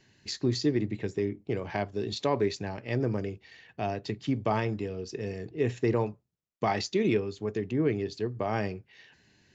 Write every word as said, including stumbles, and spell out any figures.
exclusivity because they, you know, have the install base now and the money uh, to keep buying deals. And if they don't buy studios, what they're doing is they're buying